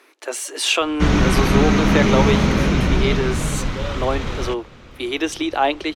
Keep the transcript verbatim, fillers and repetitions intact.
Das ist schon also, so ungefähr, glaube ich, gefühlt wie jedes neun also, wie jedes Lied eigentlich.